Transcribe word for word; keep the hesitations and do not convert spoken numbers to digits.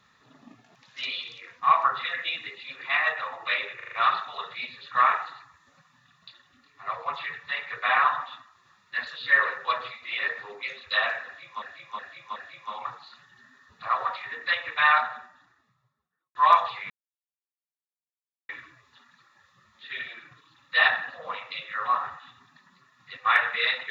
the opportunity that you had to obey the gospel of Jesus Christ. I don't want you to think about necessarily what you did. We'll get to that in a few, few, few, few moments. But I want you to think about what brought you to that point in your life. It might have been